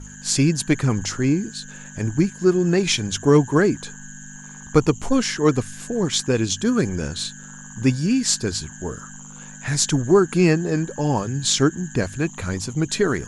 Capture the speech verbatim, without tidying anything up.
Seeds become trees, and weak little nations grow great. But the push or the force that is doing this, the yeast as it were, has to work in and on certain definite kinds of material.